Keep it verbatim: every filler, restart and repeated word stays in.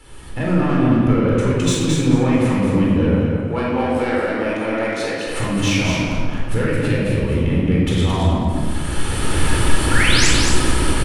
Emmeline and Bert were just whistling away from the window when Morvera made her exit from the shop, very carefully in Victor's arm.